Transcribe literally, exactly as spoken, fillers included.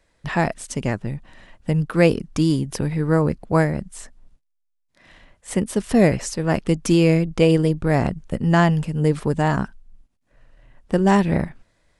hearts together than great deeds or heroic words. Since the first are like the dear daily bread that none can live without, the latter